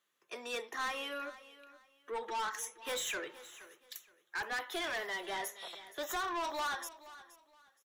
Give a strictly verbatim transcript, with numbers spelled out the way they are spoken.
in the entire Roblox history. I'm not kidding right now, guys. So it's on Roblox.